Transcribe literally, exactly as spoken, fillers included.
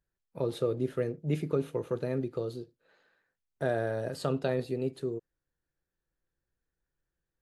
also different difficult for for them because uh, sometimes you need to